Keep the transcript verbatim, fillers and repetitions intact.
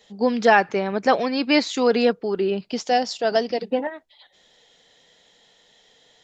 गुम जाते हैं, मतलब उन्हीं पे स्टोरी है पूरी, किस तरह स्ट्रगल करके ना।